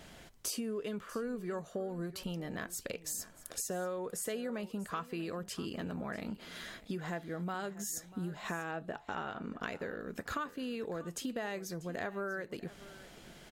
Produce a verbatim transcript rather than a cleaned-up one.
to improve your whole routine in that space. So say you're making coffee or tea in the morning. You have your mugs, you have um, either the coffee or the tea bags or whatever that you're